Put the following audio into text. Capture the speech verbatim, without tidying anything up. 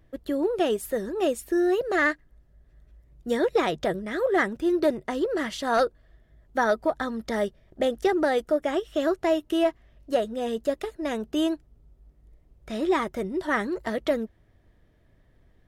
của chú ngày xưa ngày xưa ấy mà. Nhớ lại trận náo loạn thiên đình ấy mà sợ. Vợ của ông trời bèn cho mời cô gái khéo tay kia dạy nghề cho các nàng tiên. Thế là thỉnh thoảng ở trần